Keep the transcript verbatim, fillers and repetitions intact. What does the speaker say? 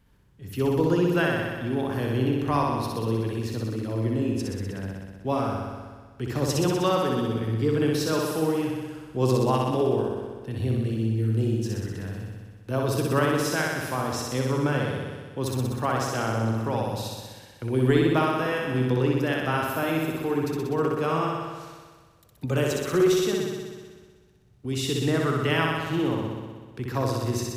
If you'll believe that, you won't have any problems believing He's going to meet all your needs every day. Why? Because Him loving you and giving Himself for you was a lot more than Him meeting your needs every day. That was the greatest sacrifice ever made, was when Christ died on the cross. And we read about that and we believe that by faith according to the Word of God. But as a Christian, we should never doubt Him because of His